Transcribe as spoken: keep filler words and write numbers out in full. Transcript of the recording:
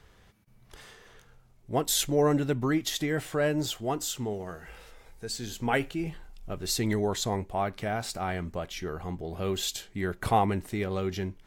Once more under the breach, dear friends, once more. This is Mikey of the Sing Your War Song podcast. I am but your humble host, your common theologian.